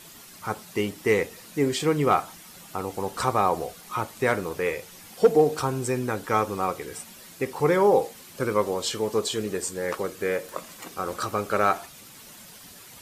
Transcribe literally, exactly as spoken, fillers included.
貼っていて、で、後ろには、あの、このカバーも貼ってあるので、ほぼ完全なガードなわけです。で、これを、例えばこう仕事中にですね、こうやって、あの、カバンから